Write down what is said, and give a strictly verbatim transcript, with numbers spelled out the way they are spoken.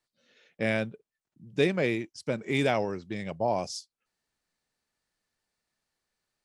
And they may spend eight hours being a boss,